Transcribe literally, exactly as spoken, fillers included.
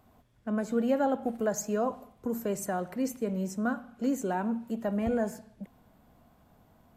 La majoria de la població professa el cristianisme, l'islam i també les